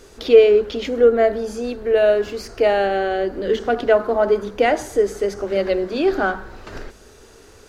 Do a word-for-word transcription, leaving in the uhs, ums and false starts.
qui, est, qui joue l'homme invisible jusqu'à... Je crois qu'il est encore en dédicace, c'est ce qu'on vient de me dire.